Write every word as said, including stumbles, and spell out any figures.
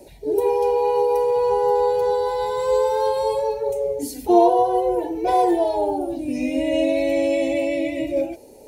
is for a melody.